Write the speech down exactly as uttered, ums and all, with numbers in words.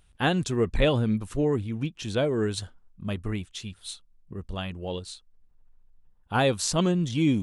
"And to repel him before he reaches ours, my brave chiefs," replied Wallace. "I have summoned you